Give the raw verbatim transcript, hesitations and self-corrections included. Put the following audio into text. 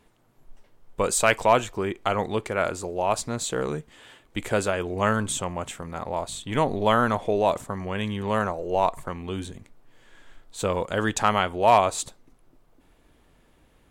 But psychologically, I don't look at it as a loss necessarily because I learned so much from that loss. You don't learn a whole lot from winning. You learn a lot from losing. So every time I've lost,